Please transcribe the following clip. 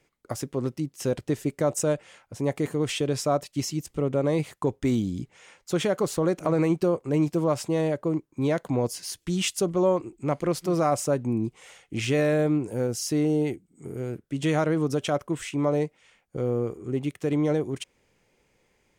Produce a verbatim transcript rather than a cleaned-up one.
asi podle té certifikace asi nějakých jako šedesát tisíc prodaných kopií, což je jako solid, ale není to, není to vlastně jako nijak moc. Spíš, co bylo naprosto zásadní, že si P J Harvey od začátku všímali lidi, kteří měli určitě